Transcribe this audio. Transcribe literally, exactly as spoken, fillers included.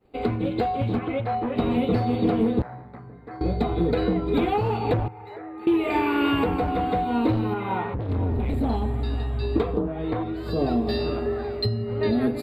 Song.